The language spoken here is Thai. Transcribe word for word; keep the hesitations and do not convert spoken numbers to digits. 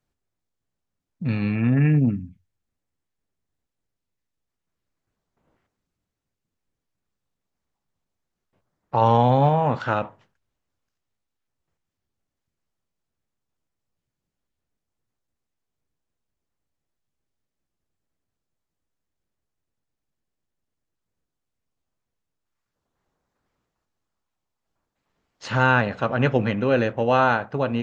อืมอ๋อครับใช่ครับอันนี้ผมเห็นด้วยเลยเพราะว่าทุกวันนี้